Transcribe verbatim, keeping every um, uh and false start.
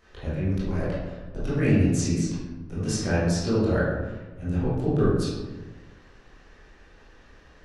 Heavy with wet, but the rain had ceased, though the sky was still dark, and the hopeful birds